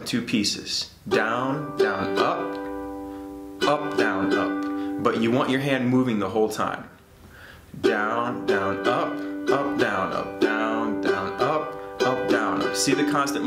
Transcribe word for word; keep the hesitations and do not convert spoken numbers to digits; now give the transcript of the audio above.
two pieces. Down, down, up, up, down, up. But you want your hand moving the whole time. Down, down, up, up, down, up, down, down, up, up, down, up. See the constant